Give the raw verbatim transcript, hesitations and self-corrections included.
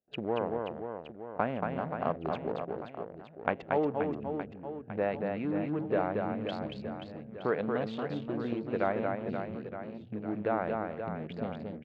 world. I am not of this world. I told you that you would die in your sins. For unless you believe that I am, you would die in your sins.